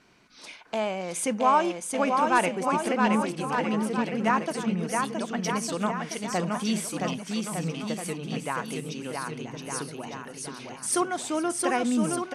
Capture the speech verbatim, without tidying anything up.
Eh, se vuoi, eh, se puoi vuoi, trovare se questi tre minuti di meditazione guidata sul mio sito, ma ce ne sono tantissime, tantissime meditazioni guidate in giro sul web. Sono solo tre minuti,